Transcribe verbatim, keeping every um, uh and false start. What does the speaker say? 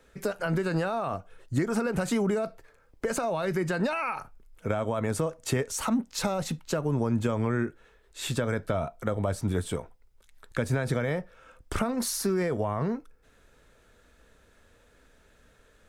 안 되잖냐? 예루살렘 다시 우리가 뺏어와야 되잖냐? 라고 하면서 제삼 차 십자군 원정을 시작을 했다라고 말씀드렸죠. 그러니까 지난 시간에 프랑스의 왕